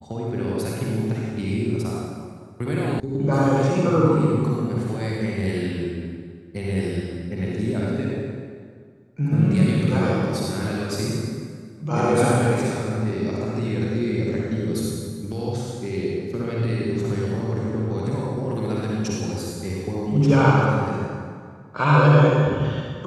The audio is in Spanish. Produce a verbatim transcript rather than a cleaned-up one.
Oye, pero ¿sabes qué? Me gustaría escribir, o sea, primero, Dale, decime todo lo que quieras. cómo me fue en el, en el, en el día, ¿viste? Como un diario Mm, dale, privado personal, algo así. Pero dale, eso me dale. parece bastante, bastante divertido y atractivo eso. Vos, eh, solamente usas videojuegos, por ejemplo, porque tengo, puedo recomendarte muchos, porque eh, juego mucho Mira, últimamente. ah, dale, dale.